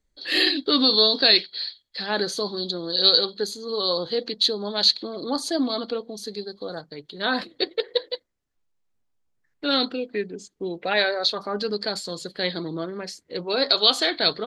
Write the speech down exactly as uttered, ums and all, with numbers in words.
Tudo bom, Kaique? Cara, eu sou ruim de nome. Eu, eu preciso repetir o nome, acho que um- uma semana para eu conseguir decorar, Kaique. Ai, não, tranquilo, desculpa. Ai, eu acho uma falta de educação você ficar errando o nome, mas eu vou, eu vou acertar, eu